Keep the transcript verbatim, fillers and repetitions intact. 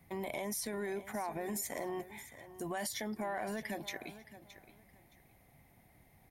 in Suru Province in the western part of the country.